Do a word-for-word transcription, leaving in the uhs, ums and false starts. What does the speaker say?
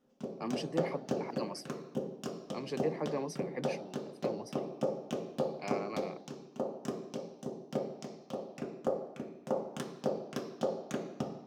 انا مش هديها لحد لحاجه مصري. انا مش هديها لحاجه مصري، ما بحبش الافلام المصري. انا